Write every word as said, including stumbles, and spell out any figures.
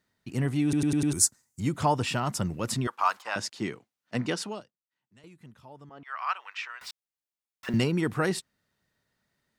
The interviews, you call the shots on what's in your podcast queue. And guess what? Now you can call them on your auto insurance and name your price.